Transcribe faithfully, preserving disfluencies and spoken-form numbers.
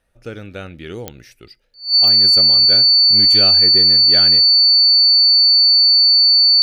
şartlarından biri olmuştur. Aynı zamanda mücahedenin yani